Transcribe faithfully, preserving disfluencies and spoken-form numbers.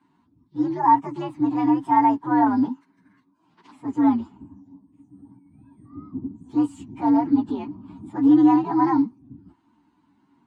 దీంట్లో orthoclase middle అనేది చాలా ఎక్కువగా ఉంది. సో చూడండి ఫ్లెష్ కలర్ మెటీరియల్. సో దీని కనుక మనం